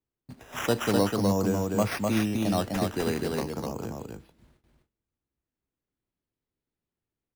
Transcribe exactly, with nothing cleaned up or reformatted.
Such a locomotive must be an articulated locomotive.